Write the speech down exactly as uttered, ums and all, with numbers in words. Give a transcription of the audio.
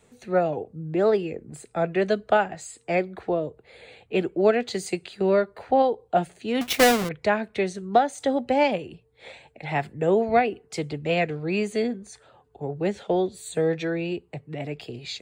throw millions under the bus, end quote, in order to secure, quote, a future where doctors must obey and have no right to demand reasons or withhold surgery and medication.